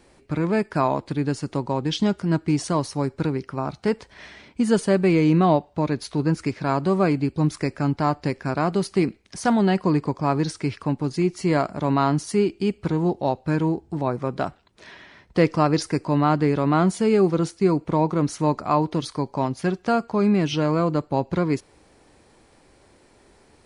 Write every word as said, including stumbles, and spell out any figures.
Prve kao tridesetogodišnjak napisao svoj prvi kvartet, iza sebe je imao, pored studentskih radova i diplomske kantate Ka radosti, samo nekoliko klavirskih kompozicija, romansi i prvu operu Vojvoda. Te klavirske komade i romanse je uvrstio u program svog autorskog koncerta kojim je želeo da popravi